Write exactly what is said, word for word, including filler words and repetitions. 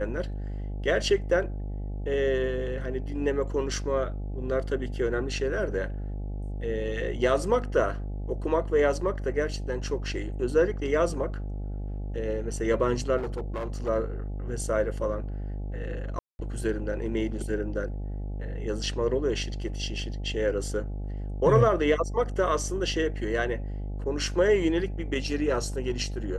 Gerçekten e, hani dinleme, konuşma bunlar tabii ki önemli şeyler de e, yazmak da, okumak ve yazmak da gerçekten çok şey. Özellikle yazmak e, mesela yabancılarla toplantılar vesaire falan e, Outlook üzerinden, e-mail üzerinden e, yazışmalar oluyor şirket işi, şirket şey arası. Evet. Oralarda yazmak da aslında şey yapıyor yani konuşmaya yönelik bir beceriyi aslında geliştiriyor.